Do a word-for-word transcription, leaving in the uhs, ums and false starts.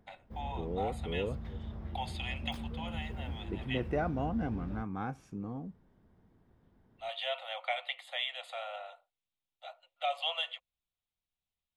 Pô, Boa, massa mesmo. boa. Construindo teu futuro aí, né, mano? Tem É que bem- meter a mão, né, mano? Na massa, senão. Não adianta, né? O cara tem que sair dessa. Da, da zona de